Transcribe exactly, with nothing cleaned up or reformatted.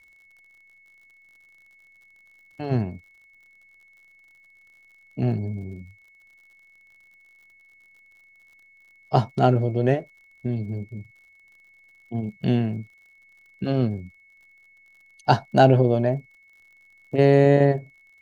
うん。うん。あ、なるほどね。うん、うん、うん、うん、うん。あ、なるほどね。ええ